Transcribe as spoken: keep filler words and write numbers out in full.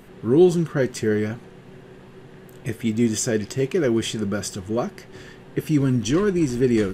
Rules and criteria. If you do decide to take it, I wish you the best of luck. If you enjoy these videos,